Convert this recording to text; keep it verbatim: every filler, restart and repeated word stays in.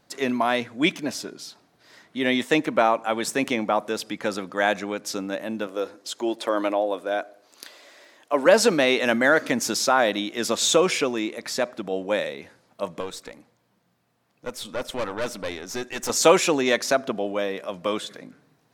in my weaknesses. You know, you think about, I was thinking about this because of graduates and the end of the school term and all of that. A resume in American society is a socially acceptable way of boasting. That's that's what a resume is. It, it's a socially acceptable way of boasting.